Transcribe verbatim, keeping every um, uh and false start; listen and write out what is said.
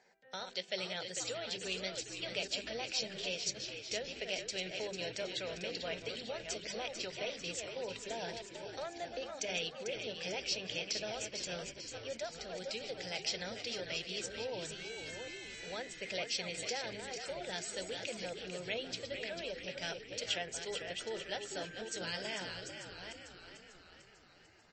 After filling out the storage agreement, you'll get your collection kit. Don't forget to inform your doctor or midwife that you want to collect your baby's cord blood. On the big day, bring your collection kit to the hospital. Your doctor will do the collection after your baby is born. Once the collection is done, call us so we can help you arrange for the courier pickup to transport the cord blood sample to our lab.